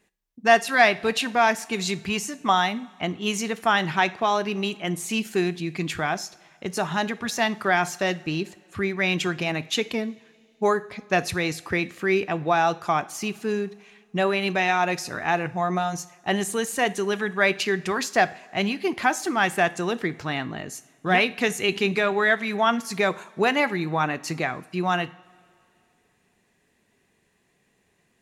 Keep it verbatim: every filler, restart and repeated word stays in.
That's right. ButcherBox gives you peace of mind and easy to find high quality meat and seafood you can trust. It's one hundred percent grass-fed beef, free-range organic chicken, pork that's raised crate-free, and wild-caught seafood. No antibiotics or added hormones. And as Liz said, delivered right to your doorstep. And you can customize that delivery plan, Liz, right? Because it can go wherever you want it to go, whenever you want it to go. If you want it